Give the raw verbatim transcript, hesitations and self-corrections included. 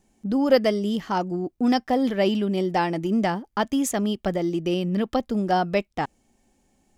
ದೂರದಲ್ಲಿ ಹಾಗೂ ಉಣಕಲ್ ರೈಲು ನಿಲ್ದಾಣದಿಂದ ಅತಿ ಸಮೀಪದಲ್ಲಿದೆ ನೃಪತುಂಗ ಬೆಟ್ಟ.